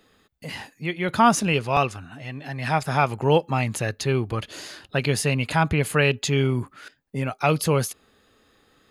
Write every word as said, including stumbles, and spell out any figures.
you're constantly evolving, and, and you have to have a growth mindset too. But like you're saying, you can't be afraid to, you know, outsource